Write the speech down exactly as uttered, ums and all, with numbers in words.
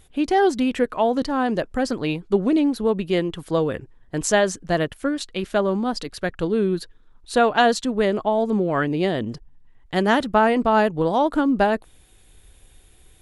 He tells Dietrich all the time that presently the winnings will begin to flow in, and says that at first a fellow must expect to lose, so as to win all the more in the end, and that by and by it will all come back